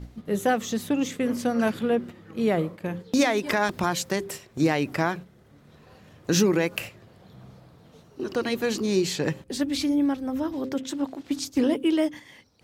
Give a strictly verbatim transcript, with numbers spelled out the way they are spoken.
Zawsze sól święcona, chleb i jajka. Jajka, pasztet, jajka, żurek. No to najważniejsze. Żeby się nie marnowało, to trzeba kupić tyle, ile